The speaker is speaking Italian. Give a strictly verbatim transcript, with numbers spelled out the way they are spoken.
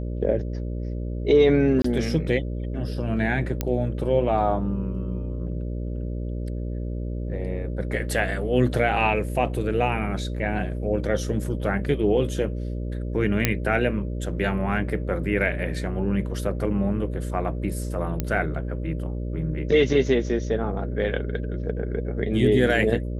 Certo. E, allo stesso tempo non sono neanche contro la eh, perché cioè oltre al fatto dell'ananas che è, oltre ad essere un frutto è anche dolce, poi noi in Italia abbiamo anche, per dire, eh, siamo l'unico stato al mondo che fa la pizza alla Nutella, capito? Quindi sì sì sì sì, sì no, ma è vero, è vero, è vero, è vero. Quindi io direi che